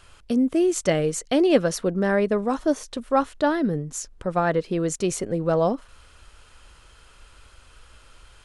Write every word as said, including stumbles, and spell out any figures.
In these days, any of us would marry the roughest of rough diamonds, provided he was decently well off.